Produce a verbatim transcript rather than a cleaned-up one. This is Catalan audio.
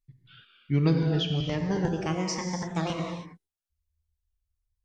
I una de més moderna dedicada a Santa Magdalena.